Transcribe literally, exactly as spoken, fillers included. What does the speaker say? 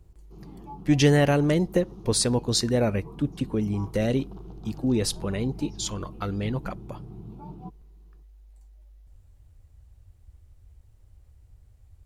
Più generalmente possiamo considerare tutti quegli interi i cui esponenti sono almeno k.